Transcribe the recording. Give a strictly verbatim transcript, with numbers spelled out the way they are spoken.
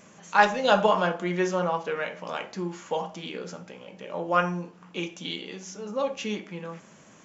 I think I bought my previous one off the rack for like two forty or something like that or one eighty it's it's not cheap you know